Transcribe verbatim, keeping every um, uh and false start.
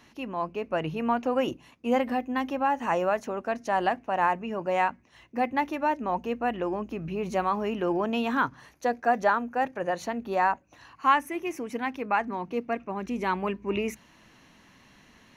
कि मौके पर ही मौत हो गई। इधर घटना के बाद हाईवा छोड़कर चालक फरार भी हो गया। घटना के बाद मौके पर लोगों की भीड़ जमा हुई। लोगों ने यहां चक्का जाम कर प्रदर्शन किया। हादसे की सूचना के बाद मौके पर पहुंची जामुल पुलिस